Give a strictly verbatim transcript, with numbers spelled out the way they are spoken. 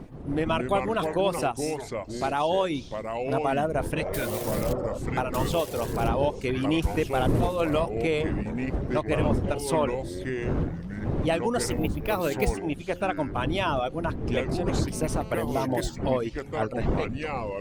Me marcó, me marcó algunas, algunas cosas, cosas para hoy, para hoy, una palabra fresca, una palabra fresca para nosotros, para vos que viniste, para, nosotros, para todos los para que, que viniste, no queremos estar solos. Y algunos no significados de qué significa estar acompañado, algunas lecciones que quizás aprendamos hoy al respecto.